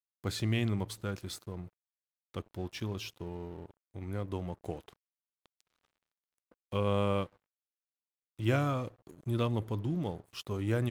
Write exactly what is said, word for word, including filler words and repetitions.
по семейным обстоятельствам так получилось, что у меня дома кот. Э, Я недавно подумал, что я не